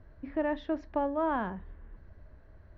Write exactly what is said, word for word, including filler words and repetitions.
ты хорошо спала